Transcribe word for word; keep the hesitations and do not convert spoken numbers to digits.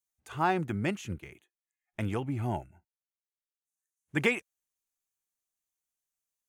time dimension gate, and you'll be home. The gate